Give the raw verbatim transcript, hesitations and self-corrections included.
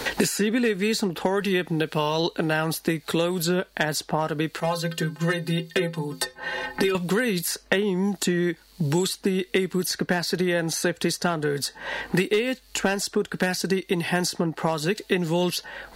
The Civil Aviation Authority of Nepal announced the closure as part of a project to upgrade the airport. The upgrades aim to boost the airport's capacity and safety standards. The Air Transport Capacity Enhancement Project involves